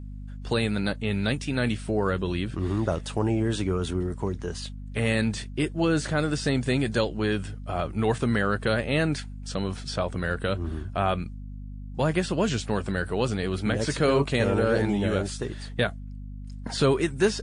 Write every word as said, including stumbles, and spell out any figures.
play in the in nineteen ninety-four, I believe. Mm-hmm, about twenty years ago as we record this. And it was kind of the same thing. It dealt with uh, North America and some of South America. Mm-hmm. Um, well, I guess it was just North America, wasn't it? It was Mexico, Mexico Canada, Canada, and the U S. States. Yeah. So it, this